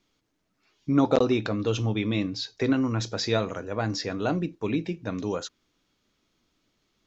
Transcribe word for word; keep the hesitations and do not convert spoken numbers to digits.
No cal dir que ambdós moviments tenen una especial rellevància en l'àmbit polític d'ambdues.